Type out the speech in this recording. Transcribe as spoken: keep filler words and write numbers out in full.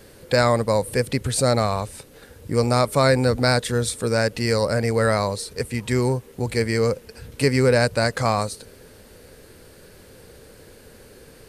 down about fifty percent off. You will not find the mattress for that deal anywhere else. If you do, we'll give you, give you it at that cost.